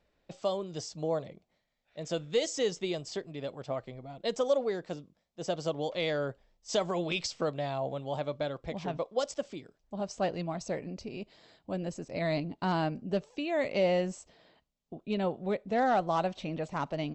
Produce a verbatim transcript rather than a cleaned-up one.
phone this morning. And so this is the uncertainty that we're talking about. It's a little weird because this episode will air several weeks from now when we'll have a better picture. We'll have, but what's the fear? We'll have slightly more certainty when this is airing. Um, the fear is, you know, we're, there are a lot of changes happening